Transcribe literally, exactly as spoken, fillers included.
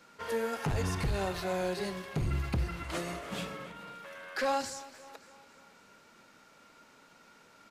Through ice covered in ink and bleach. Cross